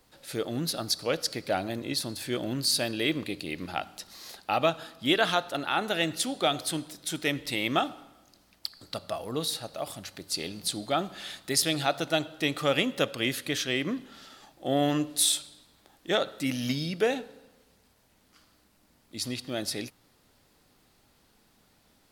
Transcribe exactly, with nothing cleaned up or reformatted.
für uns ans Kreuz gegangen ist und für uns sein Leben gegeben hat. Aber jeder hat einen anderen Zugang zu, zu dem Thema. Und der Paulus hat auch einen speziellen Zugang. Deswegen hat er dann den Korintherbrief geschrieben. Und ja, die Liebe ist nicht nur ein seltenes